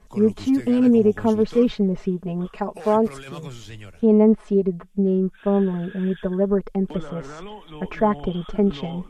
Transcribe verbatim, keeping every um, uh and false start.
In a too animated conversation this evening, Count Vronsky, he enunciated the name firmly and with deliberate emphasis, attracted attention.